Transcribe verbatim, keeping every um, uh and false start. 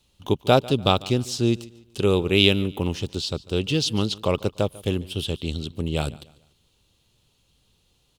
گپتا تہٕ باقین سۭتۍ ترٲو رے یَن کنۄہ شیتھ ستتأجی ہَس منٛز کولکتہ فلم سوسائٹی ہٕنٛز بُنیاد۔